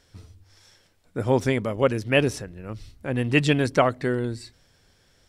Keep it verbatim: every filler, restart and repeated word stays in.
the whole thing about what is medicine, you know, and indigenous doctors